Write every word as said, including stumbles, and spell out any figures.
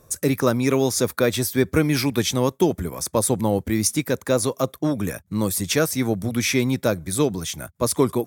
рекламировался в качестве промежуточного топлива, способного привести к отказу от угля, но сейчас его будущее не так безоблачно, поскольку